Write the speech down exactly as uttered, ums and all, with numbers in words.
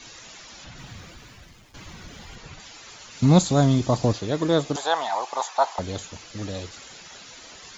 Мы с вами не похожи. Я гуляю с друзьями, а вы просто так по лесу гуляете.